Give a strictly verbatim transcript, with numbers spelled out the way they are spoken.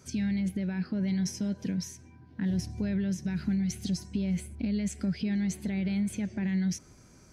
naciones debajo de nosotros, a los pueblos bajo nuestros pies. Él escogió nuestra herencia para nosotros